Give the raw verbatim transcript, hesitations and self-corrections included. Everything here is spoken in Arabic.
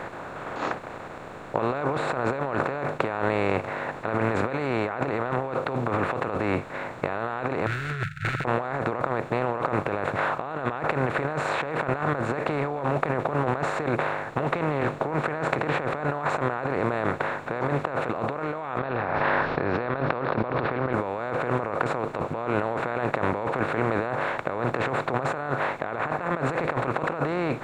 والله بص، انا زي ما قلت لك يعني، انا بالنسبه لي عادل امام هو التوب في الفتره دي. يعني انا عادل امام رقم واحد ورقم اتنين ورقم تلاته. اه انا معاك ان في ناس شايفه ان احمد زكي هو ممكن يكون ممثل، ممكن يكون في ناس كتير شايفاه ان هو احسن من عادل امام. فاهم انت في الادوار اللي هو عملها، زي ما انت قلت برضو فيلم البواب، فيلم الراقصه والطبال، ان هو فعلا كان بواب في الفيلم ده. لو انت شفته مثلا، يعني حتى احمد زكي كان في الفتره دي